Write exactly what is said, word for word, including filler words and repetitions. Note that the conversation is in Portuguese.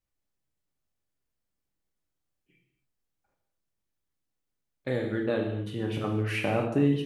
É verdade, a gente achava meio chato e